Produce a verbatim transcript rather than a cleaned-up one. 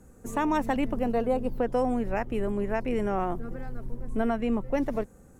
Empezamos a salir porque en realidad que fue todo muy rápido, muy rápido y no, no nos dimos cuenta porque